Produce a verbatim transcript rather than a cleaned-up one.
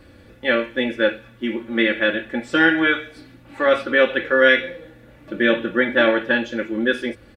you know, things that he may have had a concern with for us to be able to correct, to be able to bring to our attention if we're missing